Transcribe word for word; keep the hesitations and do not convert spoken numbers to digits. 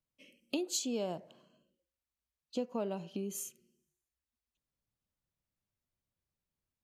این چیه؟ چه کلاهیست؟